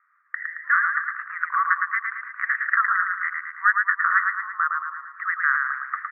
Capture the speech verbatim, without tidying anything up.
North Muskegon offers fifteen interscholastic sports at the high school level to its athletes.